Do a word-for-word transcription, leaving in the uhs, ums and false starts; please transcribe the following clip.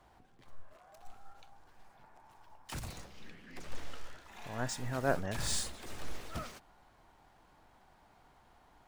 Don't ask me how that missed.